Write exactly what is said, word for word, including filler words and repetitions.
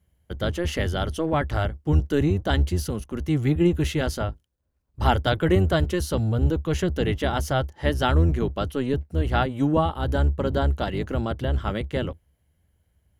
भारताच्या शेजारचो वाठार पूण तरीय तांची संस्कृती वेगळी कशी आसा? भारताकडेन तांचे संबंद कशे तरेचे आसात हें जाणून घेवपाचो यत्न ह्या युवा आदान प्रदान कार्यक्रमांतल्यान हांवें केलो.